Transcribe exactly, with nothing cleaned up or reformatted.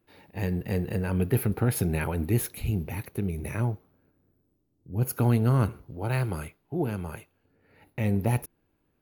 and and and I'm a different person now, and this came back to me now. What's going on? What am I? Who am I? And that